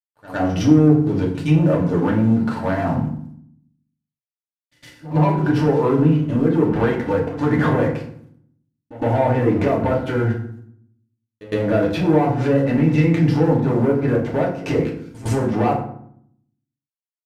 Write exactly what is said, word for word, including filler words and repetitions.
Crown jewel with the King of the Ring crown. Mahal took control early and went to a break like pretty quick. Mahal hit a gut buster and got a two off of it and maintained control until Whip hit a thrust kick before dropping